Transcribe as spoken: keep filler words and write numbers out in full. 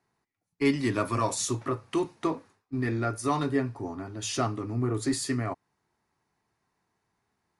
Egli lavorò soprattutto nella zona di Ancona, lasciando numerosissime opere.